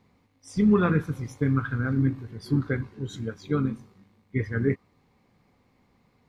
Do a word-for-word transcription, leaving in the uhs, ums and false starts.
Simular este sistema generalmente resulta en oscilaciones que se alejan del centro.